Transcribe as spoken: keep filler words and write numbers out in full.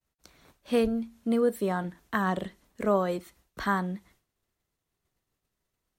Hyn newyddion ar roedd pan